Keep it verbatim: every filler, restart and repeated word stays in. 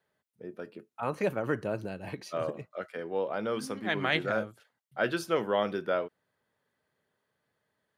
Maybe like if I don't think I've ever done that actually. Oh, okay. Well, I know some I people who do might that. have. I just know Ron did that